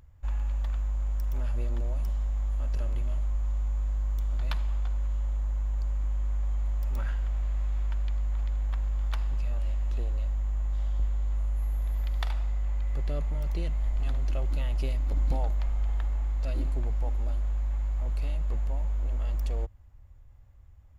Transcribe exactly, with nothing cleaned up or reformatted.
mà về muối ở trầm đi mà ok mà kéo này clean này bắt đầu mò tiết nhằm trâu cài kia bột bột tại những khu bột bột mà ok bột bột nhưng mà chỗ